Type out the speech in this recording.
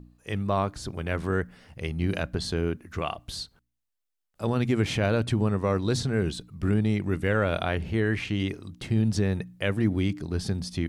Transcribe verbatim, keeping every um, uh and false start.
inbox whenever a new episode drops. I want to give a shout out to one of our listeners, Bruni Rivera. I hear she tunes in every week, listens to